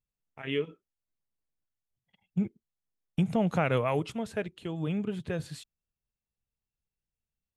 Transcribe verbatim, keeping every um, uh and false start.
Aí eu. En- Então, cara, a última série que eu lembro de ter assistido